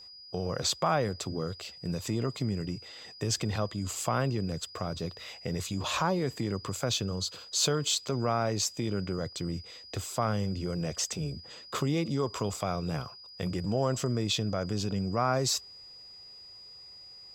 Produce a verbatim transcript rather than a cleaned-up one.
or aspire to work in the theater community, this can help you find your next project. And if you hire theater professionals, search the Rise Theater directory to find your next team. Create your profile now and get more information by visiting Rise